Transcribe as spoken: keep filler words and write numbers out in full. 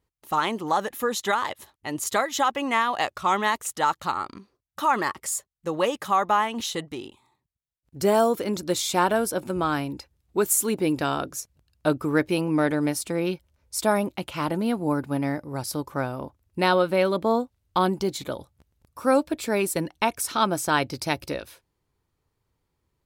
Find love at first drive and start shopping now at CarMax dot com. CarMax, the way car buying should be. Delve into the shadows of the mind with Sleeping Dogs, a gripping murder mystery starring Academy Award winner Russell Crowe. Now available on digital. Crowe portrays an ex-homicide detective.